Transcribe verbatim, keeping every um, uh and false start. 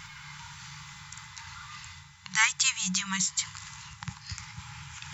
дайте видимость